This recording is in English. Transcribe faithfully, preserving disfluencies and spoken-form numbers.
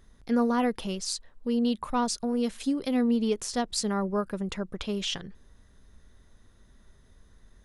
In the latter case, we need cross only a few intermediate steps in our work of interpretation.